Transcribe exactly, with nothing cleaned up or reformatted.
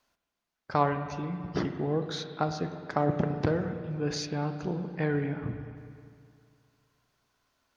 Currently, he works as a carpenter in the Seattle area.